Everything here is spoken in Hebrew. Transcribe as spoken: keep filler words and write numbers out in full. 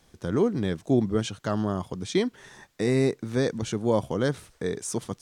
את הלול, נאבקו במשך כמה חודשים, ובשבוע החולף, סוף